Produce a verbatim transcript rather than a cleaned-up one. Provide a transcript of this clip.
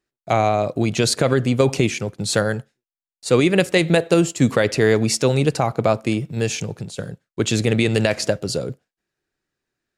Uh, we just covered the vocational concern. So even if they've met those two criteria, we still need to talk about the missional concern, which is going to be in the next episode.